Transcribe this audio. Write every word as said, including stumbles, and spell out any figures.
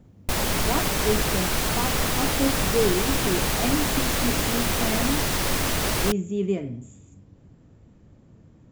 What is the fastest way to N P C C camp? Resilience.